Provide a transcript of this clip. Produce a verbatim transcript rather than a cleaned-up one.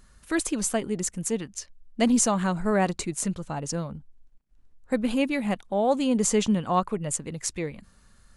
First he was slightly disconcerted. Then he saw how her attitude simplified his own. Her behavior had all the indecision and awkwardness of inexperience.